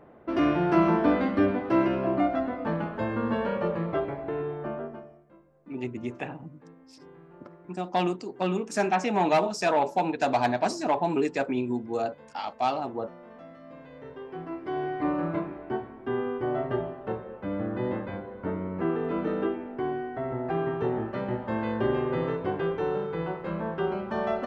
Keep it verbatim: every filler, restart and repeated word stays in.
Menjadi digital. Kalau dulu kalau dulu presentasi mau nggak mau styrofoam kita bahannya, pasti styrofoam beli tiap minggu buat apalah, buat